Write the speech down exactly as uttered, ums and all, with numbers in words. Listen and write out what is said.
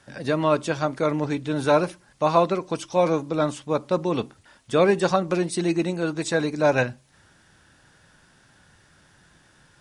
jamoatchi hamkor Muhiddin Zarif Bahodir Qo'chqorov bilan suhbatda bo'lib, joriy jahon birinchiligining o'zgachaliklari